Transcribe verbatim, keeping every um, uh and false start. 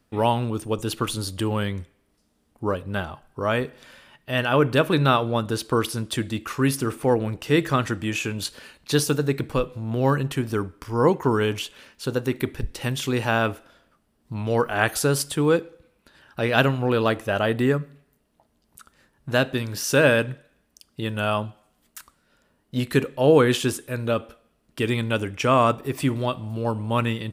wrong with what this person's doing right now, right? And I would definitely not want this person to decrease their four oh one k contributions just so that they could put more into their brokerage so that they could potentially have more access to it. I, I don't really like that idea. That being said, you know, you could always just end up getting another job if you want more money